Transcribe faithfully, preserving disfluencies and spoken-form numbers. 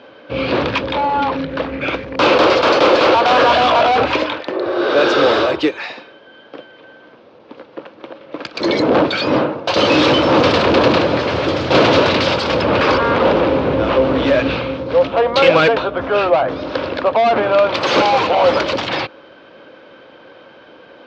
That's more like it. Not over yet. Your teammate has entered the Gulag. Surviving earns four points.